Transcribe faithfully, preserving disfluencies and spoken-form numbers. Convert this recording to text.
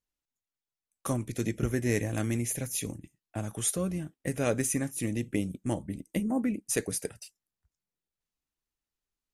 Compito di provvedere all'amministrazione, alla custodia ed alla destinazione dei beni mobili e immobili sequestrati.